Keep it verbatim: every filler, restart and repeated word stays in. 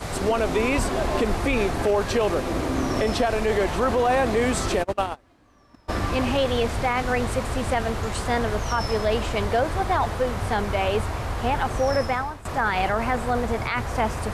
One of these can feed four children. In Chattanooga, Drew Balea, News Channel nine. In Haiti, a staggering sixty-seven percent of the population goes without food some days, can't afford a balanced diet, or has limited access to